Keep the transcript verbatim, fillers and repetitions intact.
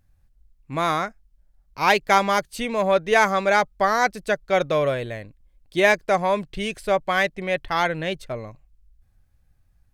माँ, आइ कामाक्षी महोदया हमरा पाँच चक्कर दौड़ौलनि किएक तँ हम ठीकसँ पाँतिमे ठाढ़ नहि छलहुँ।